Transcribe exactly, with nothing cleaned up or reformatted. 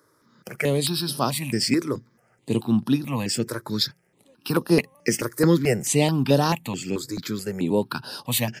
Porque a veces es fácil decirlo, pero cumplirlo es otra cosa. Quiero que extractemos bien, sean gratos los dichos de mi boca. O sea,